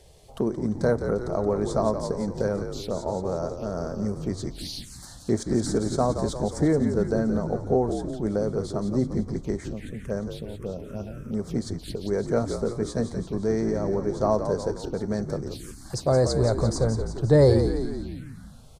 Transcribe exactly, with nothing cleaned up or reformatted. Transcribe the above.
to interpret our results in terms of uh, uh, new physics. If this result is confirmed, then of course it will have uh, some deep implications in terms of uh, uh, new physics. We are just uh, presenting today our result as experimentalists. As far as we are concerned today,